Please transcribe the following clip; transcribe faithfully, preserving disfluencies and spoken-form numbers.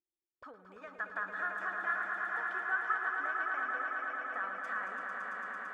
ถุงนี้ยังต่ำๆห้ามช่างได้ต้องคิดว่าข้าหนักเล่นไม่เป็นด้วยเจ้าใช้